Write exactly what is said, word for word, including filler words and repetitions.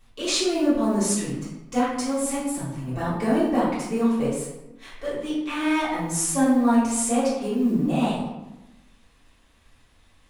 Issuing upon the street, Dactyl said something about going back to the office, but the air and sunlight said him nay.